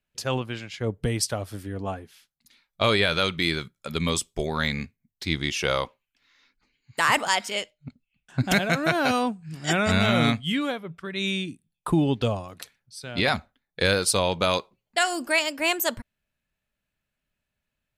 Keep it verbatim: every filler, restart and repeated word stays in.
television show based off of your life. Oh, yeah, that would be the, the most boring T V show. I'd watch it. I don't know. I don't know. You have a pretty cool dog. So yeah, yeah, it's all about. No, Gra- Graham's a